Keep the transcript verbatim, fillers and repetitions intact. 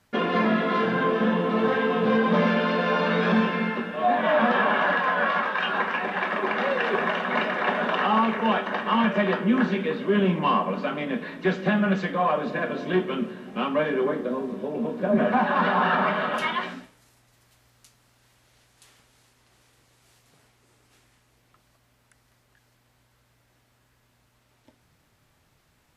I tell you, music is really marvelous. I mean, just ten minutes ago I was half asleep, and I'm ready to wake the whole, the whole hotel up.